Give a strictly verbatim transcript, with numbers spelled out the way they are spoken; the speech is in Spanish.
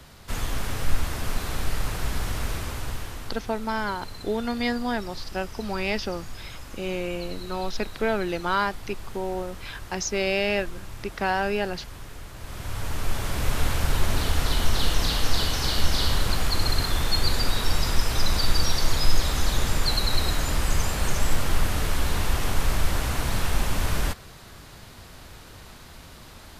Otra forma uno mismo de mostrar como eso, eh, no ser problemático, hacer de cada día las